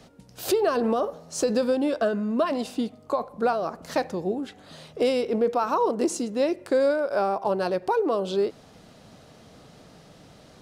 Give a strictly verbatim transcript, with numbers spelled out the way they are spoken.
Finalement, c'est devenu un magnifique coq blanc à crête rouge et mes parents ont décidé qu'on euh, n'allait pas le manger.